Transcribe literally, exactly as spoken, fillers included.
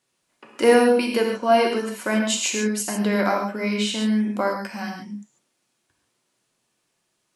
They will be deployed with French troops under Operation Barkhane.